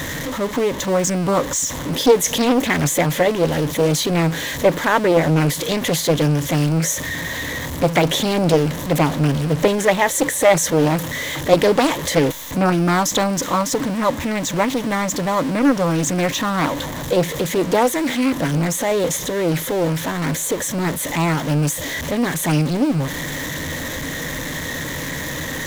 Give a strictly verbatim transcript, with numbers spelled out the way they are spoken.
appropriate toys and books. Kids can kind of self-regulate this. You know, they probably are most interested in the things that they can do developmentally. The things they have success with, they go back to. Knowing milestones also can help parents recognize developmental delays in their child. If if it doesn't happen, let's say it's three, four, five, six months out, and it's, they're not saying anymore.